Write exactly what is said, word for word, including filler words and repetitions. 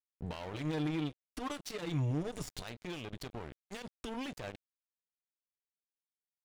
Bowling അല്ലിയിൽ തുടർച്ചയായി മൂന്ന് സ്ട്രൈക്കുകൾ ലഭിച്ചപ്പോൾ ഞാൻ തുള്ളിച്ചാടി.